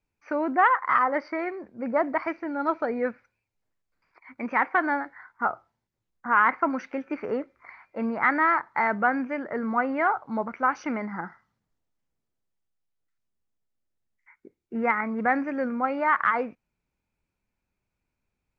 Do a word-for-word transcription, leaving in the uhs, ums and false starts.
سودا علشان بجد احس ان انا صيفت. انتي عارفه ان انا ه- عارفه مشكلتي في ايه؟ اني انا آه، بنزل الميه وما بطلعش منها. يعني بنزل الميه عايز.